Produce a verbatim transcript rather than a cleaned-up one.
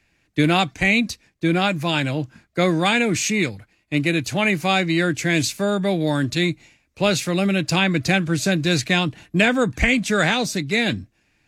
Do not paint, do not vinyl. Go Rhino Shield and get a twenty-five year transferable warranty. Plus, for limited time, a ten percent discount. Never paint your house again.